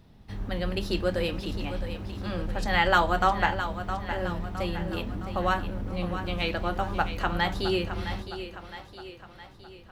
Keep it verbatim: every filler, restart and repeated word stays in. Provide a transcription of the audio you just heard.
มันก็ไม่ได้คิดว่าตัวเองผิดไงเพราะฉะนั้นเราก็ต้องแบบเราก็ต้องแบบเราก็ใจเย็นเพราะว่ายังไงเราก็ต้องแบบทำหน้าที่ทำหน้าที่ทำหน้าที่